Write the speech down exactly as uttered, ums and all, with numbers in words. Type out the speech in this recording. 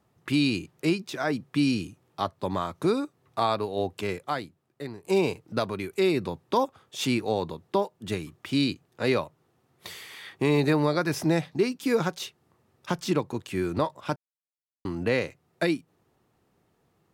ピーエイチアイピー アットマーク アールオーケーアイエヌエーダブリューエー ドット シーオー ドット ジェーピー はいよ、えー、電話がですね ゼロきゅうはち はちろくきゅう はちゼロはい